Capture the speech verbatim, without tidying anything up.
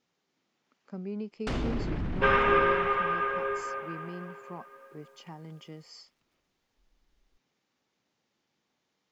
Communications with North Korean counterparts remain fraught with challenges.